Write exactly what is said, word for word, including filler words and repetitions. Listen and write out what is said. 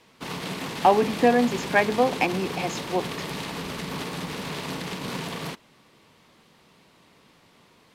Our deterrence is credible and it has worked.